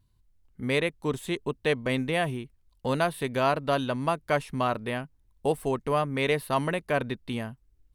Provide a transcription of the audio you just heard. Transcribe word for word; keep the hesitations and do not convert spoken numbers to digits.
ਮੇਰੇ ਕੁਰਸੀ ਉਤੇ ਬਹਿੰਦਿਆਂ ਹੀ ਉਹਨਾਂ ਸਿਗਾਰ ਦਾ ਲੰਮਾ ਕਸ਼ ਮਾਰਦਿਆਂ ਉਹ ਫੋਟੋਆਂ ਮੇਰੇ ਸਾਹਮਣੇ ਕਰ ਦਿੱਤੀਆਂ.